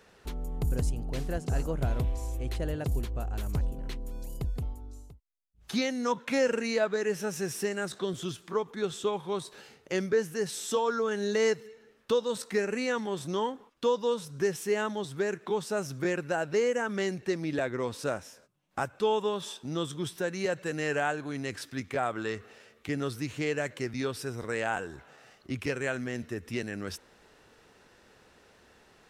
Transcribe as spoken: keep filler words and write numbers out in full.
Pero si encuentras algo raro, échale la culpa a la máquina. ¿Quién no querría ver esas escenas con sus propios ojos en vez de solo en L E D? Todos querríamos, ¿no? Todos deseamos ver cosas verdaderamente milagrosas. A todos nos gustaría tener algo inexplicable que nos dijera que Dios es real y que realmente tiene nuestra